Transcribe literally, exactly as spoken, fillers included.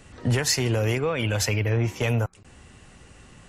Yo sí lo digo y lo seguiré diciendo.